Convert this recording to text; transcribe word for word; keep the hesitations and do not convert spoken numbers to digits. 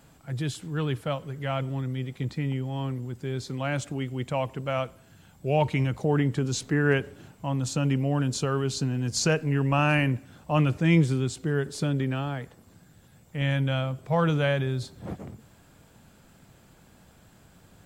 I just really felt that God wanted me to continue on with this. And last week we talked about walking according to the Spirit on the Sunday morning service, and then it's setting your mind on the things of the Spirit Sunday night. And uh, part of that is